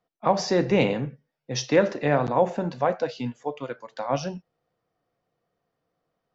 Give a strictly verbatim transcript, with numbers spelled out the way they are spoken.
Außerdem erstellt er laufend weiterhin Fotoreportagen